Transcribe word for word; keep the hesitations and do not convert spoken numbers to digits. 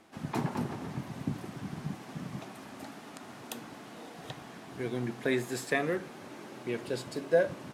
We are going to place the standard. We have tested that.